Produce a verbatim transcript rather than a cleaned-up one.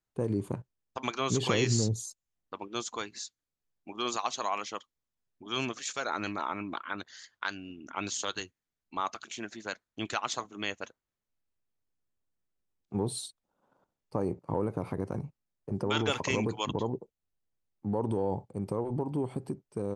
مختلفة. طب ماكدونالدز مش عيب كويس. ناس. طب ماكدونالدز كويس. ماكدونالدز عشرة على عشرة. ماكدونالدز مفيش فرق عن عن عن عن عن السعودية. ما اعتقدش ان في فرق، يمكن عشرة في المية فرق. بص، طيب هقول لك على حاجة تانية. انت برضو برجر ح- كينج رابط برضه. برابط. برضو اه انت رابط برضو حتة